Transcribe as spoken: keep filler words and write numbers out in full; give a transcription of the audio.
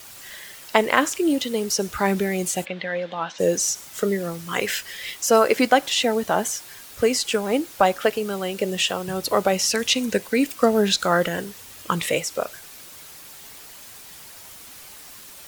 and asking you to name some primary and secondary losses from your own life. So if you'd like to share with us, please join by clicking the link in the show notes or by searching the Grief Growers Garden on Facebook.